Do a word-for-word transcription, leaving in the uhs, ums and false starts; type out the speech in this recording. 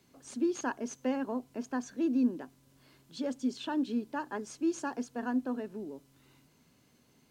Svisa Espero estas ridinda. Ĝi estis ŝanĝita al Svisa Esperanto-Revuo.